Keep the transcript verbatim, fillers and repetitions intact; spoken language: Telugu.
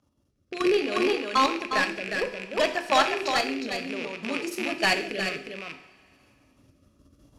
పూణేలోని ఔంధ్ ప్రాంతంలో గత ఫారెన్ ట్రైనింగ్ లైన్లో ముగిసిన కార్యక్రమం